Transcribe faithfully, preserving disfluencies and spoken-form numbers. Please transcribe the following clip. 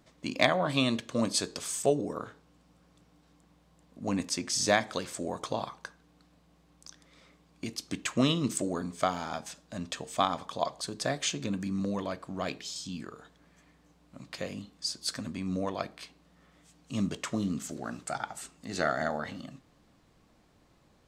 The hour hand points at the four when it's exactly four o'clock. It's between four and five until five o'clock. So it's actually going to be more like right here. Okay, so it's going to be more like in between four and five is our hour hand.